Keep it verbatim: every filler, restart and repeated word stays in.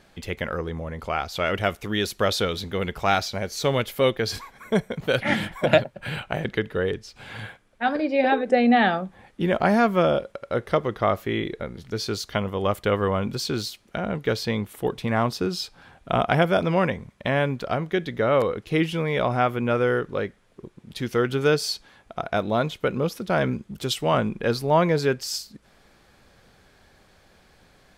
take an early morning class. So I would have three espressos and go into class, and I had so much focus that I had good grades. How many do you have a day now? You know, I have a, a cup of coffee. Uh, this is kind of a leftover one. This is, I'm guessing, fourteen ounces. Uh, I have that in the morning, and I'm good to go. Occasionally, I'll have another, like, two-thirds of this uh, at lunch, but most of the time, just one. As long as it's